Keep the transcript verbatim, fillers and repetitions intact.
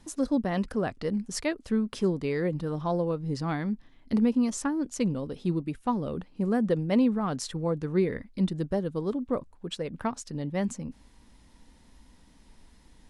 As the little band collected, the scout threw Killdeer into the hollow of his arm, and making a silent signal that he would be followed, he led them many rods toward the rear, into the bed of a little brook which they had crossed in advancing.